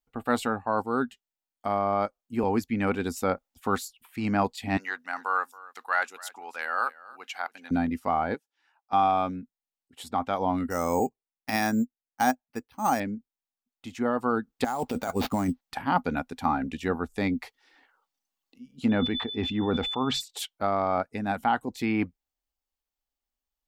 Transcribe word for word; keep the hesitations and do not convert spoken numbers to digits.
professor at Harvard. Uh, you'll always be noted as the first female tenured member of the graduate school there, which happened in ninety-five, um, which is not that long ago. And at the time, did you ever doubt that that was going to happen at the time? Did you ever think, you know, because if you were the first uh, in that faculty,